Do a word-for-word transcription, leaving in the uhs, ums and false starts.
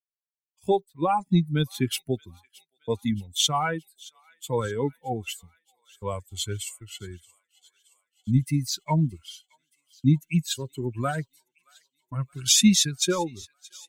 God laat niet met zich spotten. Wat iemand zaait, zal hij ook oogsten. Galaten zes vers zeven. Niet iets anders. Niet iets wat erop lijkt, maar precies hetzelfde.